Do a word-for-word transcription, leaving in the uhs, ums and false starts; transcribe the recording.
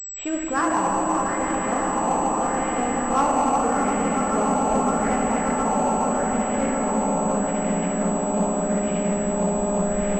She was glad of it.